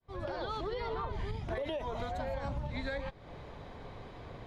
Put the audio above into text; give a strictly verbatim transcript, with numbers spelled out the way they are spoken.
A little bit. A little bit. Easy.